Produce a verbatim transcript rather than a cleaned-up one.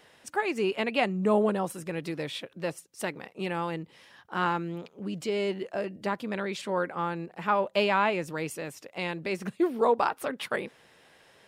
It's crazy. And again, no one else is going to do this sh- this segment, you know, and um, we did a documentary short on how A I is racist and basically robots are trained.